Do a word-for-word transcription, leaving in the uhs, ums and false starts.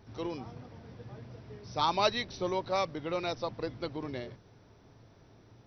करून सामाजिक सलोखा बिघडवण्याचा प्रयत्न करू नये.